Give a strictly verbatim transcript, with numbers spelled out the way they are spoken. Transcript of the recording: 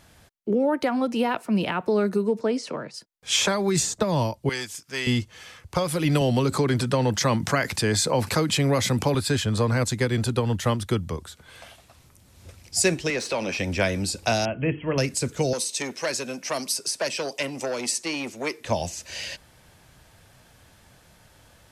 or download the app from the Apple or Google Play stores. Shall we start with the perfectly normal, according to Donald Trump, practice of coaching Russian politicians on how to get into Donald Trump's good books? Simply astonishing, James. Uh, this relates, of course, to President Trump's special envoy, Steve Witkoff.